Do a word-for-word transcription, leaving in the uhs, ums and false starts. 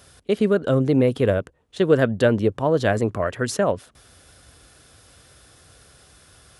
If he would only make it up, she would have done the apologizing part herself.